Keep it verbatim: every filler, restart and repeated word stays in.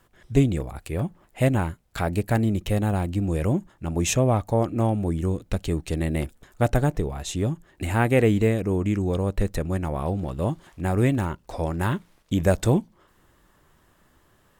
Thĩinĩ wakĩo, hena kangĩ kanini kena rangi mwerũ na mũico wako no mũirũ ta kĩu kĩnene. Gatagatĩ wacio nĩ hagereire rũũri ruorotete mwena wa ũmotho na rwĩna kona ithatũ